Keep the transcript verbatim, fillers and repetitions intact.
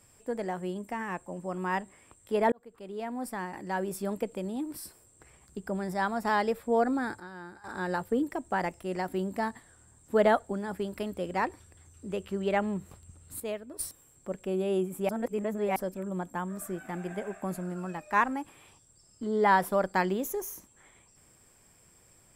de la finca a conformar qué era lo que queríamos, a la visión que teníamos, y comenzamos a darle forma a, a la finca para que la finca fuera una finca integral, de que hubieran cerdos, porque si nosotros lo matamos y también consumimos la carne, las hortalizas,